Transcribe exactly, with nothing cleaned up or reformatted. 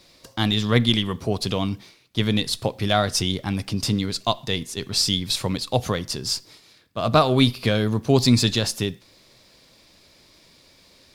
and is regularly reported on given its popularity and the continuous updates it receives from its operators. But about a week ago, reporting suggested